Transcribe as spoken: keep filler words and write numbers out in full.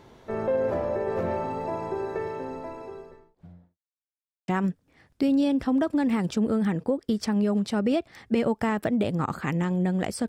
Tuy nhiên, Thống đốc Ngân hàng Trung ương Hàn Quốc Lee Chang-yong cho biết bê o ca vẫn để ngỏ khả năng nâng lãi suất